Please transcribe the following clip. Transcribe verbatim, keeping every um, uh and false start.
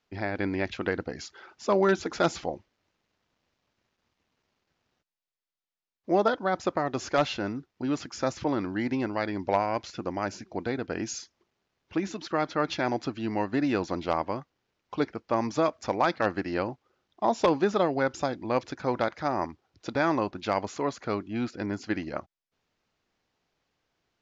we had in the actual database. So we're successful. Well, that wraps up our discussion. We were successful in reading and writing blobs to the MySQL database. Please subscribe to our channel to view more videos on Java. Click the thumbs up to like our video. Also, visit our website love to code dot com to download the Java source code used in this video.